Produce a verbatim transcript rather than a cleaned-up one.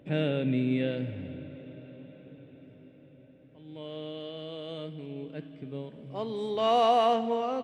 حامية. الله أكبر. الله أكبر.